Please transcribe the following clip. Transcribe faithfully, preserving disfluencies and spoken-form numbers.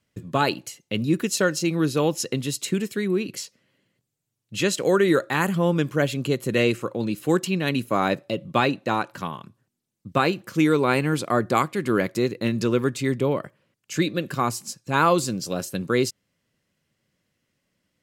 Byte, and you could start seeing results in just two to three weeks. Just order your at-home impression kit today for only fourteen ninety-five at byte dot com. Byte clear liners are doctor-directed and delivered to your door. Treatment costs thousands less than braces.